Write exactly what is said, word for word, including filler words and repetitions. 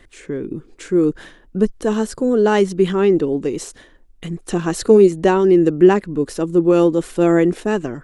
True, true. But Tarascon lies behind all this, and Tarascon is down in the black books of the world of fur and feather.